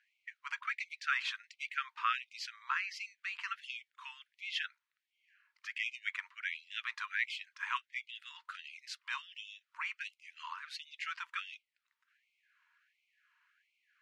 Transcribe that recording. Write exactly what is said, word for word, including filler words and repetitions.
with a quick invitation to become part of this amazing beacon of hope called Vision. Together we can put our love into action to help people of all kinds build or rebuild their lives in the truth of God.